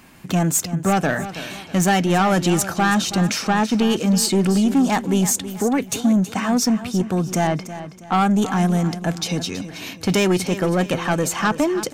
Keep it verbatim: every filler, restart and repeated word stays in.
against brother. His ideologies clashed and tragedy ensued, leaving at least fourteen thousand people dead on the island of Jeju. Today we take a look at how this happened